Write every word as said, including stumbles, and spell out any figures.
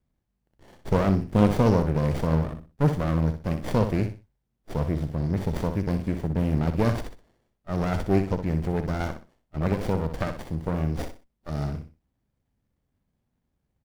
So I'm going solo today. So first of all, I'm going to thank Sophie. Sophie's from Mitchell. Sophie, thank you for being my guest uh, last week. Hope you enjoyed that. Um, I get several texts from friends um,